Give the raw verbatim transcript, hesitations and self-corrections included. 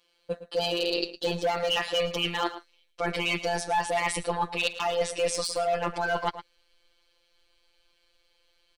que, que llame la gente, no, porque entonces va a ser así como que, ay, es que eso solo no puedo con